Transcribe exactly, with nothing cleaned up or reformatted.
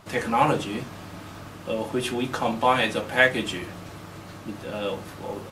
technology, uh, which we combine the package with, uh,